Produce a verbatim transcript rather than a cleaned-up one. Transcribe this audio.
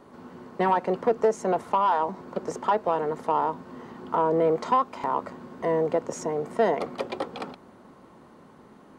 Now I can put this in a file, put this pipeline in a file uh, named TalkCalc and get the same thing.